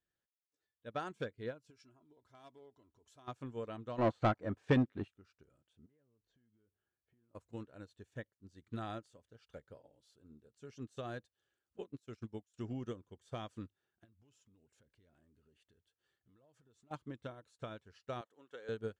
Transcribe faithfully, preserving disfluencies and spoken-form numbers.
Der Bahnverkehr zwischen Hamburg-Harburg und Cuxhaven wurde am Donnerstag empfindlich gestört. Mehrere Züge fielen aufgrund eines defekten Signals auf der Strecke aus. In der Zwischenzeit wurden zwischen Buxtehude und Cuxhaven ein Busnotverkehr eingerichtet. Im Laufe des Nachmittags teilte Start Unterelbe